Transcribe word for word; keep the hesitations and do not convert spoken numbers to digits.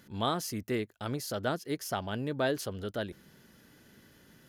माँ सीतेक आमी सदांच एक सामान्य बायल समजतालीं.